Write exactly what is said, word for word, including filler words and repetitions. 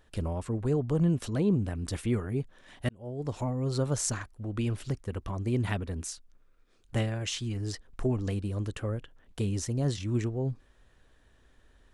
can offer will but inflame them to fury, and all the horrors of a sack will be inflicted upon the inhabitants. There she is, poor lady on the turret, gazing as usual.